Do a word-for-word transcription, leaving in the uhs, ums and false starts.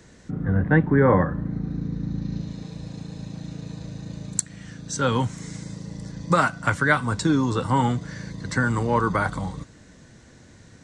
And I think we are. So, but I forgot my tools at home to turn the water back on.